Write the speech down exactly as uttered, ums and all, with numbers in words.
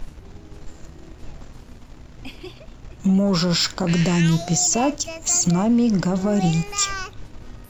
Можешь, когда не писать, с нами говорить.